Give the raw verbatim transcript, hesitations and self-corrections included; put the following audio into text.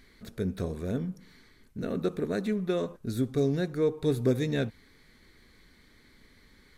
adwentowym, no, doprowadził do zupełnego pozbawienia